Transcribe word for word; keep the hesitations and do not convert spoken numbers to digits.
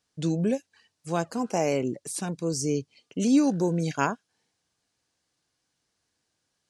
double voit quant à elle s'imposer Lyubomiła